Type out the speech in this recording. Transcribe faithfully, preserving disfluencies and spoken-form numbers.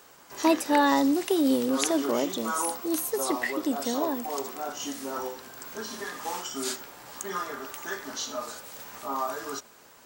Hi Todd, look at you, you're so gorgeous. You're such a pretty dog. This is getting close to the feeling of the thickness of it. Uh, it was